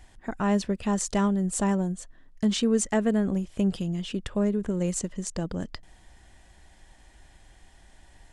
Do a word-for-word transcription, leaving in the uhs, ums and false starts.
Her eyes were cast down in silence, and she was evidently thinking as she toyed with the lace of his doublet.